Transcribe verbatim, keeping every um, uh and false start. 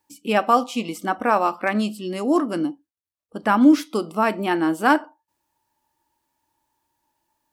и ополчились на правоохранительные органы, потому что два дня назад